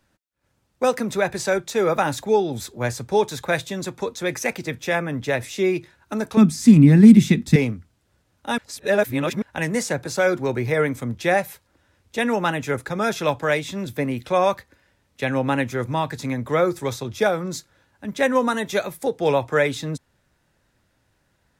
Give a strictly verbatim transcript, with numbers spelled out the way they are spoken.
Welcome to episode two of Ask Wolves, where supporters' questions are put to Executive Chairman Jeff Shi and the club's senior leadership team. I'm and in this episode we'll be hearing from Jeff, General Manager of Commercial Operations Vinnie Clark, General Manager of Marketing and Growth Russell Jones, and General Manager of Football Operations.